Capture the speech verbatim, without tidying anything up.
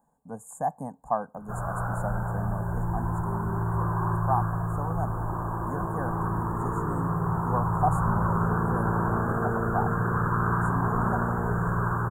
The second part of this S P seven framework is understanding your characters properly. So remember, your character, you're positioning your customer as your character when you have a problem. So you really have to